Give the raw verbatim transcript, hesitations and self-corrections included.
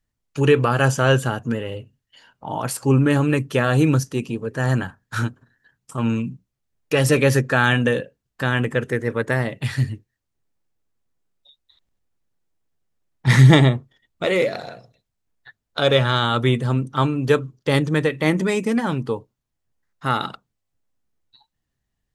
पूरे बारह साल साथ में रहे। और स्कूल में हमने क्या ही मस्ती की पता है ना। हम कैसे कैसे कांड कांड करते थे पता है। अरे अरे हाँ, अभी हम हम जब टेंथ में थे, टेंथ में ही थे ना हम तो। हाँ